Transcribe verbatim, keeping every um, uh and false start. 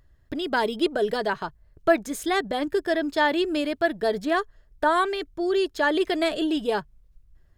अपनी बारी गी बलगा दा हा, पर जिसलै बैंक कर्मचारी मेरे पर गरजेआ तां में पूरी चाल्ली कन्नै हिल्ली गेआ।